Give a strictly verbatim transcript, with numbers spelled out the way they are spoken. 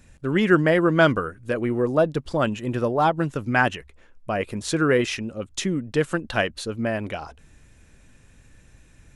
The reader may remember that we were led to plunge into the labyrinth of magic by a consideration of two different types of man-god.